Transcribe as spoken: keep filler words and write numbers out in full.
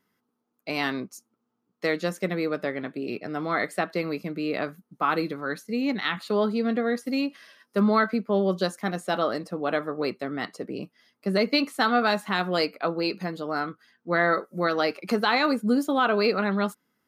and they're just going to be what they're going to be. And the more accepting we can be of body diversity and actual human diversity, the more people will just kind of settle into whatever weight they're meant to be. Because I think some of us have like a weight pendulum where we're like, because I always lose a lot of weight when I'm real